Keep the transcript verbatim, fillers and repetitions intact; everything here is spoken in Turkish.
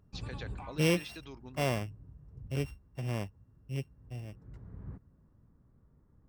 çıkacak. Alışverişte durgun.